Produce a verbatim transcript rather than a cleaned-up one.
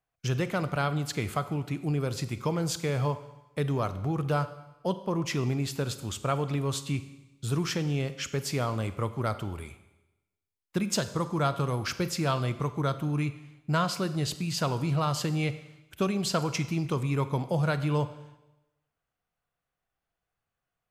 že dekan právnickej fakulty Univerzity Komenského Eduard Burda odporučil Ministerstvu spravodlivosti zrušenie špeciálnej prokuratúry. tridsať prokurátorov špeciálnej prokuratúry následne spísalo vyhlásenie, ktorým sa voči týmto výrokom ohradilo